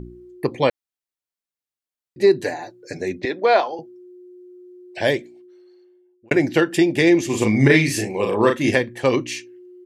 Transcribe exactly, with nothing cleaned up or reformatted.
to play. They did that, and they did well. Hey, winning thirteen games was amazing with a rookie head coach